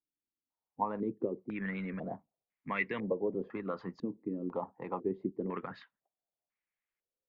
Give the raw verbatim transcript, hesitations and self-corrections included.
Ma olen ikka aktiivne inimene, ma ei tõmba kodus villaseid sukki jalga ega kössita nurgas.